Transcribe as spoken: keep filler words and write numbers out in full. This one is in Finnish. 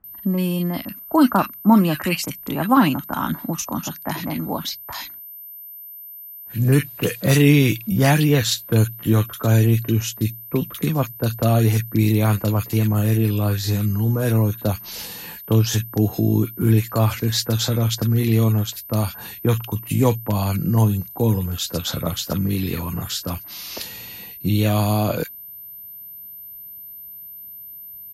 niin kuinka monia kristittyjä vainotaan uskonsa tähden vuosittain? Nyt eri järjestöt, jotka erityisesti tutkivat tätä aihepiiriä, antavat hieman erilaisia numeroita. Toiset puhuu yli kaksisataa miljoonasta, jotkut jopa noin kolmesataa miljoonasta. Ja